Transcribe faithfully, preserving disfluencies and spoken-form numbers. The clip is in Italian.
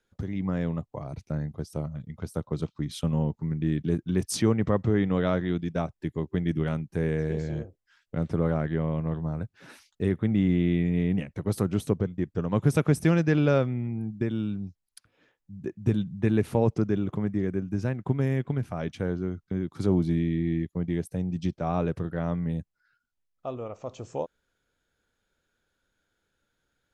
prima e una quarta in questa, in questa cosa qui. Sono come di, le, lezioni proprio in orario didattico, quindi durante, sì, sì. durante l'orario normale. E quindi niente, questo è giusto per dirtelo. Ma questa questione del, del, del, delle foto, del, come dire, del design, come, come fai? Cioè, cosa usi? Come dire, stai in digitale, programmi? Allora, faccio foto.